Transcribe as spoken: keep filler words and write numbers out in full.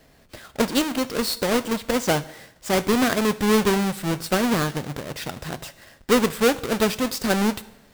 Und ihm geht es deutlich besser, seitdem er eine Bildung für zwei Jahre in Deutschland hat. Birgit Vogt unterstützt Hamid